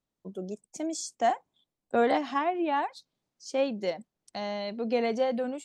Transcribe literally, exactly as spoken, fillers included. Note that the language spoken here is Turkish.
oldu. Gittim işte. Böyle her yer şeydi. E, bu Geleceğe Dönüş